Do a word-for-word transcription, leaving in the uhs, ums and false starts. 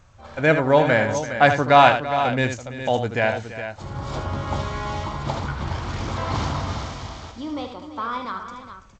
And they have a romance. I forgot amidst all the death. You make a fine octopus.